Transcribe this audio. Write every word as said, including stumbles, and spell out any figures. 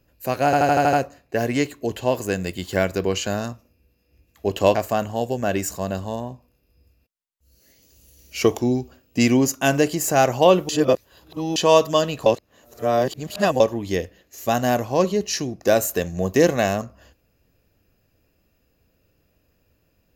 فقط در یک اتاق زندگی کرده باشم؟ اتاق کفن‌ها و مریضخانه ها؟ شکو دیروز اندکی سرحال بوده و شادمانی کار رحیم نما روی فنرهای چوب دست مدرنم